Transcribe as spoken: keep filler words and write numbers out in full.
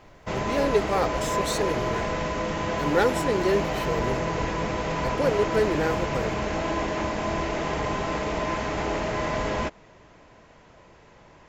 Obiara ne hɔ a ɔso sene mmara. Mmara nso nyɛ nhwehwɛmu. Ɛbɔ nnipa nyinaa ho ban.